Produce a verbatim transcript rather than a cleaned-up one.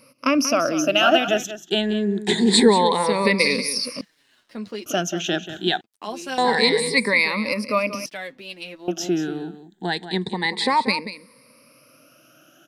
I'm sorry. So now what? They're just in control of so the news. Complete censorship. Yep. Also, Instagram, Instagram is going to start being able to like implement shopping.